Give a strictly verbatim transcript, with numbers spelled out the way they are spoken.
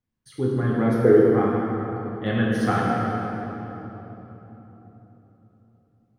with my Raspberry Pi, M S I.